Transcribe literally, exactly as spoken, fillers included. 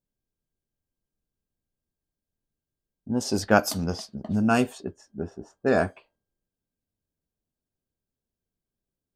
And this has got some, this, the knife, it's, this is thick.